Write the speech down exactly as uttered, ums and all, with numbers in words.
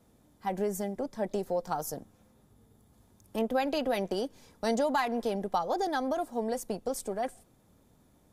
had risen to thirty-four thousand. In twenty twenty, when Joe Biden came to power, the number of homeless people stood at